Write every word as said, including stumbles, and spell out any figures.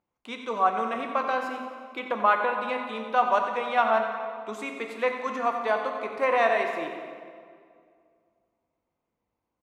ਕੀ ਤੁਹਾਨੂੰ ਨਹੀਂ ਪਤਾ ਸੀ ਕਿ ਟਮਾਟਰ ਦੀਆਂ ਕੀਮਤਾਂ ਵੱਧ ਗਈਆਂ ਹਨ? ਤੁਸੀਂ ਪਿਛਲੇ ਕੁਝ ਹਫ਼ਤਿਆਂ ਤੋਂ ਕਿੱਥੇ ਰਹਿ ਰਹੇ ਸੀ?